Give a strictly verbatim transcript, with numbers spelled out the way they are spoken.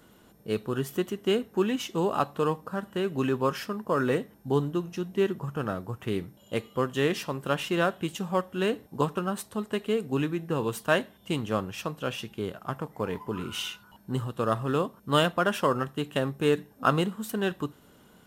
এ পরিস্থিতিতে পুলিশ ও আত্মরক্ষার্থে গুলিবর্ষণ করলে বন্দুকযুদ্ধের ঘটনা ঘটে। এক পর্যায়ে সন্ত্রাসীরা পিছু হটলে ঘটনাস্থল থেকে গুলিবিদ্ধ অবস্থায় তিনজন সন্ত্রাসীকে আটক করে পুলিশ। নিহতরা হল নয়াপাড়া শরণার্থী ক্যাম্পের আমির হোসেনের পুত্র